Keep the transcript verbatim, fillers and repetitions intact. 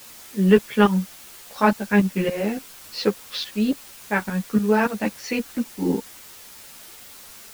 Le plan quadrangulaire se poursuit par un couloir d'accès plus court.